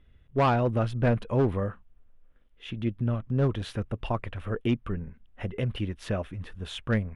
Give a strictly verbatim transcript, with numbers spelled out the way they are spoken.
While thus bent over, she did not notice that the pocket of her apron had emptied itself into the spring.